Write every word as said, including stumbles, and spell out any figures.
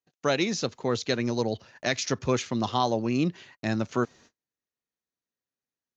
Freddy's, of course, getting a little extra push from the Halloween and the first